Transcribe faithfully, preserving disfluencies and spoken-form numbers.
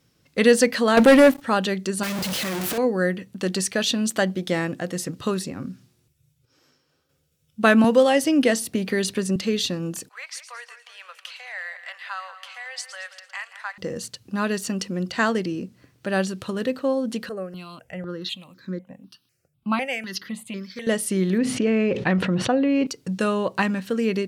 It is a collaborative project designed to carry forward the discussions that began at the symposium. By mobilizing guest speakers' presentations, we explore the theme of care and how care is lived and practiced, not as sentimentality, but as a political, decolonial, and relational commitment. My name is Christine Hilesi Lucier. I'm from Saint-Louis, though I'm affiliated